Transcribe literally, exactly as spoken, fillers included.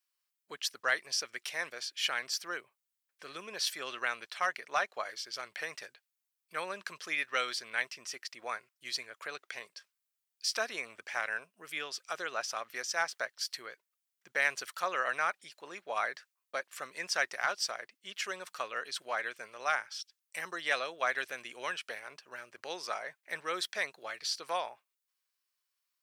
which the brightness of the canvas shines through. The luminous field around the target likewise is unpainted. Nolan completed Rose in nineteen sixty-one using acrylic paint. Studying the pattern reveals other less obvious aspects to it. The bands of color are not equally wide, but from inside to outside, each ring of color is wider than the last. Amber yellow wider than the orange band around the bullseye, and rose pink widest of all.